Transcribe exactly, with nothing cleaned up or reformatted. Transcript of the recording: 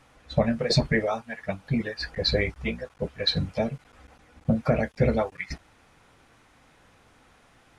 Son empresas privadas mercantiles que se distinguen por presentar un carácter laborista.